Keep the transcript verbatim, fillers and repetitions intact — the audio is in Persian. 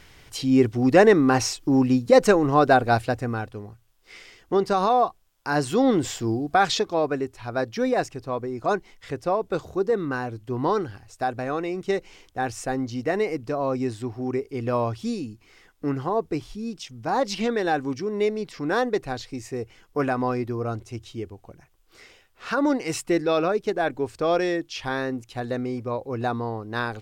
تیر بودن مسئولیت اونها در غفلت مردمان. منتها از اون سو بخش قابل توجهی از کتاب ایقان خطاب به خود مردمان هست، در بیان اینکه در سنجیدن ادعای ظهور الهی اونها به هیچ وجه من الوجود نمیتونن به تشخیص علمای دوران تکیه بکنن. همون استدلال هایی که در گفتار چند کلمه‌ای با علما نقل